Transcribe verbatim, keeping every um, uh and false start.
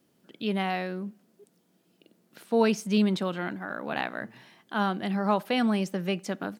you know, foist demon children on her or whatever. Um, and her whole family is the victim of